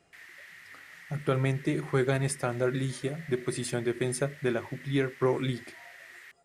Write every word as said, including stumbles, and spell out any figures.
Actualmente juega en Standard Liège de posición defensa de la Jupiler Pro League.